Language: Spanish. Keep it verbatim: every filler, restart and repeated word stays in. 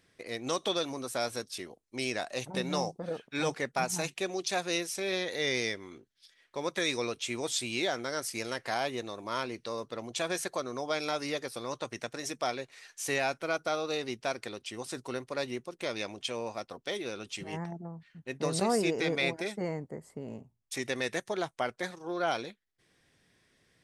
Eh, no todo el mundo sabe hacer chivo. Mira, este Ay, no, no. pero, Lo ah, que pasa es ajá. que muchas veces, em, ¿cómo te digo? Los chivos sí andan así en la calle, normal y todo, pero muchas veces cuando uno va en la vía, que son las autopistas principales, se ha tratado de evitar que los chivos circulen por allí porque había muchos atropellos de los chivitos. Claro. Eh, Entonces, no, y, si te y un metes, accidente, sí. si te metes por las partes rurales,